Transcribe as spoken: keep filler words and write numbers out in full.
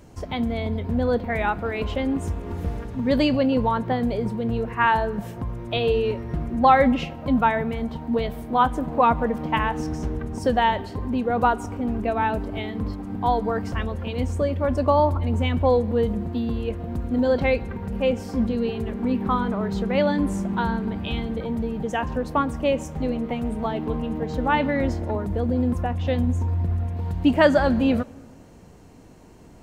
And then military operations. Really, when you want them is when you have a large environment with lots of cooperative tasks so that the robots can go out and all work simultaneously towards a goal. An example would be, in the military case, doing recon or surveillance, um, and in the disaster response case, doing things like looking for survivors or building inspections. Because of the